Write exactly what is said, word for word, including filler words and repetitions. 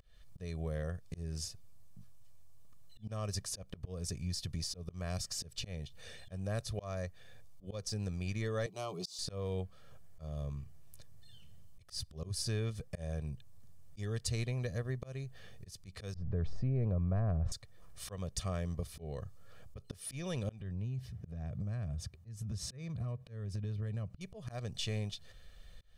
they wear is not as acceptable as it used to be. So the masks have changed. And that's why what's in the media right now is so um, explosive and irritating to everybody. It's because they're seeing a mask from a time before. But the feeling underneath that mask is the same out there as it is right now. People haven't changed